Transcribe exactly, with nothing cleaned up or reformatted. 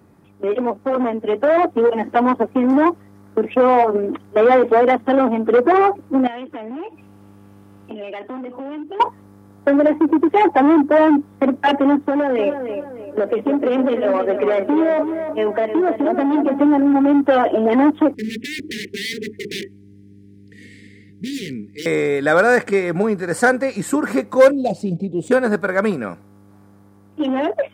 le demos forma entre todos, y bueno, estamos haciendo, surgió la idea de poder hacerlos entre todos, una vez al mes, en el Galpón de Juventud, donde las instituciones también puedan ser parte no solo de, de lo que siempre es de lo recreativo, educativo, sino también que tengan un momento en la noche para poder disfrutar. Bien, eh, la verdad es que es muy interesante y surge con las instituciones de Pergamino. Sí, la verdad es